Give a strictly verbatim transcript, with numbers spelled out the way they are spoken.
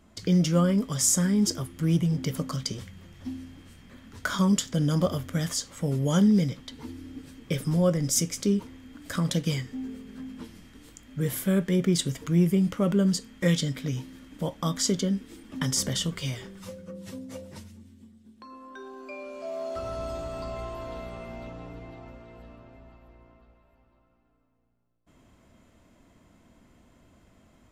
in drawing or signs of breathing difficulty. Count the number of breaths for one minute. If more than sixty, count again. Refer babies with breathing problems urgently for oxygen and special care.